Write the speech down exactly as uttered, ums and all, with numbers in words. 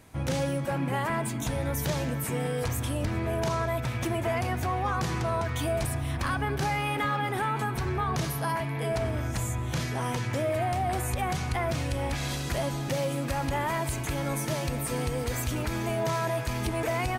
Yeah, you got magic in those fingertips. Keep me wanting, keep me begging for one more kiss. I've been praying, I've been hoping for moments like this, like this, yeah, yeah, yeah. Baby, you got magic in those fingertips. Keep me wanting, keep me begging